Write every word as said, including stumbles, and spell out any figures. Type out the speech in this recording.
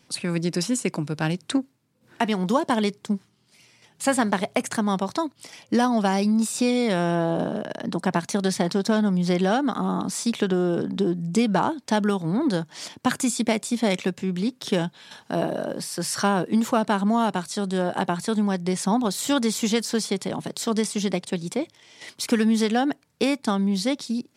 Ce que vous dites aussi, c'est qu'on peut parler de tout. Ah mais on doit parler de tout. Ça, ça me paraît extrêmement important. Là, on va initier, euh, donc à partir de cet automne au Musée de l'Homme, un cycle de, de débats, table ronde, participatif avec le public. Euh, ce sera une fois par mois à partir, de, à partir du mois de décembre, sur des sujets de société, en fait, sur des sujets d'actualité, puisque le Musée de l'Homme est un musée qui